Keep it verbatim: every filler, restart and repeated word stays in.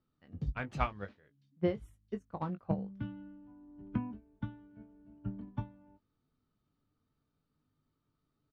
I'm Tom Rickard. This is Gone Cold.